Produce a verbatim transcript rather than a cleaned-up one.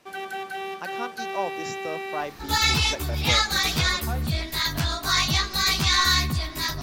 I can't eat all of this stir-fry beef with black pepper.